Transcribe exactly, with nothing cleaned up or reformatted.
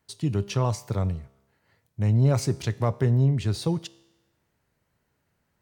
do čela strany. Není asi překvapením, že současně